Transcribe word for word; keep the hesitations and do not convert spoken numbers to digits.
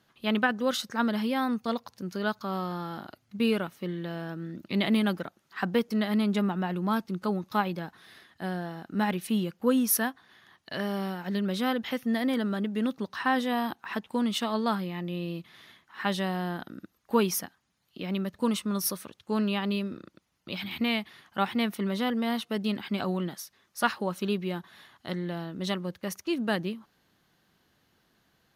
يعني بعد ورشة العمل هي انطلقت انطلاقة كبيرة في إن أنا نقرأ. حبيت إن أنا نجمع معلومات، نكون قاعدة معرفية كويسة على المجال، بحيث إن أنا لما نبي نطلق حاجة حتكون إن شاء الله يعني حاجة كويسة، يعني ما تكونش من الصفر، تكون يعني يعني إحنا راحنا في المجال ماش بادين إحنا أول ناس. صح هو في ليبيا المجال بودكاست كيف بادي